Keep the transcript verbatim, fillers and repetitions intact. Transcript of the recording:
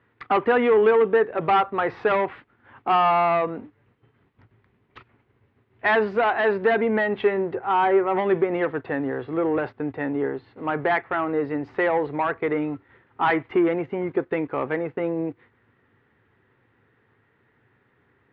I'll tell you a little bit about myself. Um, as, uh, as Debbie mentioned, I've only been here for ten years, a little less than ten years. My background is in sales, marketing, I T, anything you could think of, anything